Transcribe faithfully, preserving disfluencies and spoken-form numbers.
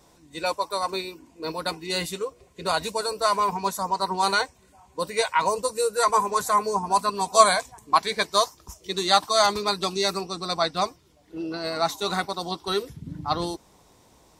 জিলা উপায়ুক্তক আমি মেমোৰাণ্ডাম দি আহিছিলোঁ, কিন্তু আজি পৰ্যন্ত আমাৰ সমস্যা সমাধান হোৱা নাই। গতিকে আগন্তুক যদি আমাৰ সমস্যাসমূহ সমাধান নকৰে মাটিৰ ক্ষেত্ৰত, কিন্তু ইয়াতকৈ আমি মানে জংগী আন্দোলন কৰিবলৈ বাধ্য হ'ম। ৰাষ্ট্ৰীয় ঘাইপথ অৱৰোধ কৰিম আৰু